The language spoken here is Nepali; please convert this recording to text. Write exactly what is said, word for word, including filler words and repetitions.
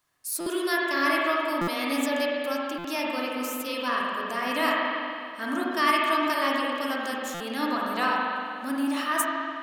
सुरुमा कार्यक्रमको म्यानेजरले प्रतिज्ञा गरेको सेवाहरूको दायरा हाम्रो कार्यक्रमका लागि उपलब्ध थिएन भनेर म निराश